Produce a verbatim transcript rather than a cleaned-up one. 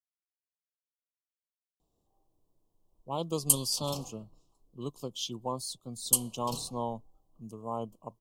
Why does Melisandre look like she wants to consume Jon Snow on the ride up